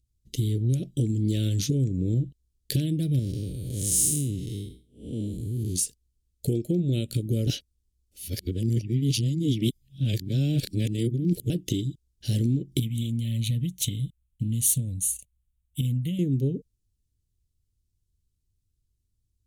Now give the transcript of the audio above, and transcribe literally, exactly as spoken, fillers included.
teebwa omu nyanja omwo kandi abantu konka omu mwaka gwa harimu ebyenyanja bikye n'esonsi endembo